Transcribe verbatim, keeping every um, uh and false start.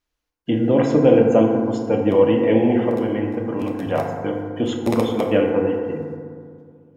Il dorso delle zampe posteriori è uniformemente bruno-grigiastro, più scuro sulla pianta dei piedi.